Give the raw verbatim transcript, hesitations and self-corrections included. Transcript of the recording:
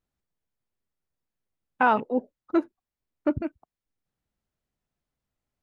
Ah, oh.